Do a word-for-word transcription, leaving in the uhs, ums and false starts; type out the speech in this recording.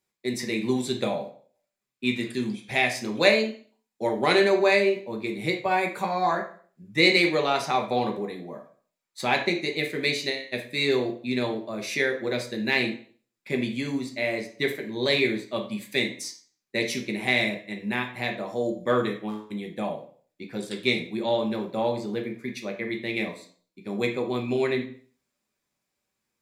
until they lose a dog, either through passing away or running away or getting hit by a car. Then they realize how vulnerable they were. So I think the information that Phil, you know, uh, shared with us tonight can be used as different layers of defense that you can have and not have the whole burden on your dog. Because again, we all know dog is a living creature like everything else. You can wake up one morning,